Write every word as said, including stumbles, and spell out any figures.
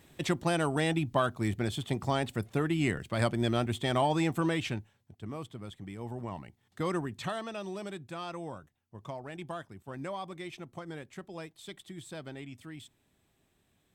Financial planner Randy Barkley has been assisting clients for thirty years by helping them understand all the information that to most of us can be overwhelming. Go to retirement unlimited dot org or call Randy Barkley for a no-obligation appointment at eight eight eight, six two seven, eight three